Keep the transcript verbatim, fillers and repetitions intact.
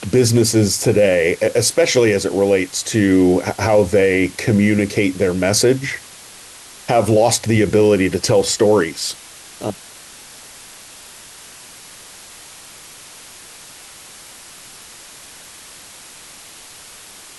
businesses today, especially as it relates to how they communicate their message, have lost the ability to tell stories.